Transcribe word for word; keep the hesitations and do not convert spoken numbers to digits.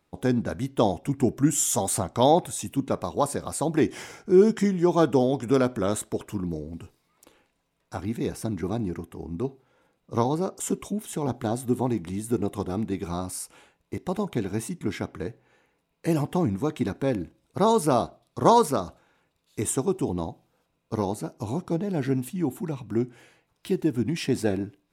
centaine d'habitants, tout au plus cent cinquante si toute la paroisse est rassemblée, et qu'il y aura donc de la place pour tout le monde. Arrivée à San Giovanni Rotondo, Rosa se trouve sur la place devant l'église de Notre-Dame des Grâces, et pendant qu'elle récite le chapelet, elle entend une voix qui l'appelle « Rosa! Rosa !» Et se retournant, Rosa reconnaît la jeune fille au foulard bleu qui était venue chez elle